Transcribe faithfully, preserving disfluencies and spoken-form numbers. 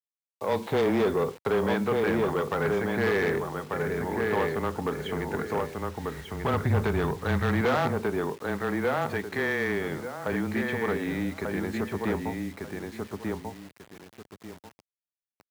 Ok, Diego, tremendo okay, tema, Diego, me parece que tema, me parece eh, que va a ser una conversación eh, interesante. Va a ser una conversación bueno, fíjate, Diego, en realidad, fíjate, Diego, en realidad sé que hay un dicho por allí que tiene cierto tiempo, que tiene cierto tiempo.